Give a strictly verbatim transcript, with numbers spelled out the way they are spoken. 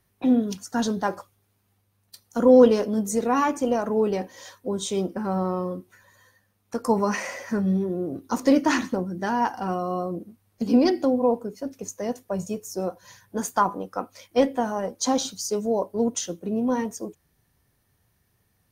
скажем так, роли надзирателя, роли очень э, такого э, авторитарного, да, э, элемента урока и все-таки встает в позицию наставника. Это чаще всего лучше принимается